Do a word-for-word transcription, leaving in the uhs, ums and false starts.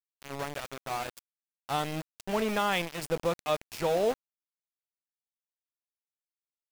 We're running to other gods. Um, twenty-nine is the book of Joel.